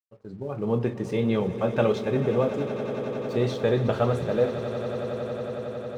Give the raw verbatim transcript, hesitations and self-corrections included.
أسبوع لمدة تسعين يوم، فأنت لو اشتريت دلوقتي ش اشتريت بخمس آلاف